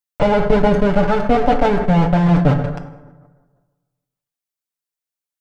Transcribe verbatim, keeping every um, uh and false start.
El ochenta y cinco por ciento coincide con nosotros.